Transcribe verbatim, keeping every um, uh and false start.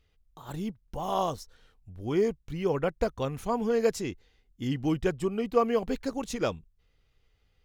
আরে বাস, বইয়ের প্রি অর্ডারটা কনফার্ম হয়ে গেছে! এই বইটার জন্যই তো আমি অপেক্ষা করছিলাম।